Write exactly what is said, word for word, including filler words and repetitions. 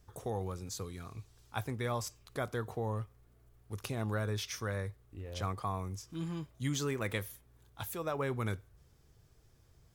core wasn't so young. I think they all got their core with Cam Reddish, Trey, yeah. John Collins. Mm-hmm. Usually, like if I feel that way when a